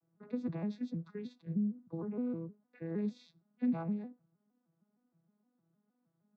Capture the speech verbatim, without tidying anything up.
Residence has increased in Bordeaux, Paris, and Amiens.